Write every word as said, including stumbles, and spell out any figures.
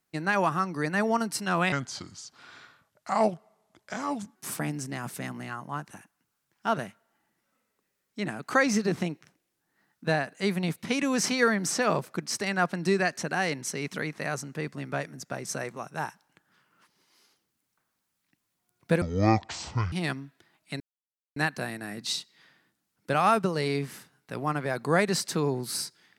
and they were hungry and they wanted to know answers. Our, our friends and our family aren't like that, are they? You know, crazy to think that even if Peter was here himself, could stand up and do that today and see three thousand people in Bateman's Bay saved like that. But it worked for him in that day and age. But I believe that one of our greatest tools